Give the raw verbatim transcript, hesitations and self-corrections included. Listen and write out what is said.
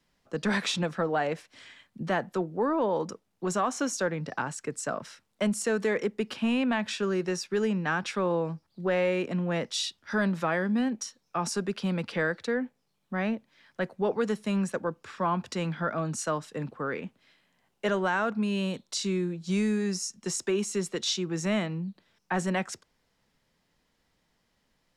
the direction of her life, that the world was also starting to ask itself. And so there, it became actually this really natural way in which her environment also became a character, right? Like, what were the things that were prompting her own self-inquiry? It allowed me to use the spaces that she was in as an exploration